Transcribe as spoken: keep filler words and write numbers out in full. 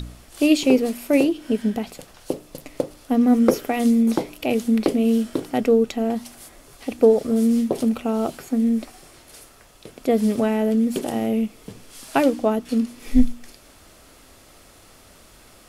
These shoes were free, even better. My mum's friend gave them to me. Her daughter had bought them from Clarks and doesn't wear them, so I required them.